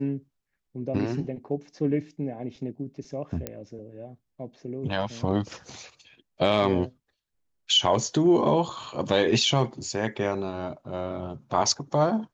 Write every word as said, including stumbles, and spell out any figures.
um da ein bisschen mhm. den Kopf zu lüften, ja, eigentlich eine gute Sache. Also ja, absolut. Ja, voll. Ja. Ähm, ja. Schaust du auch, weil ich schaue sehr gerne äh, Basketball.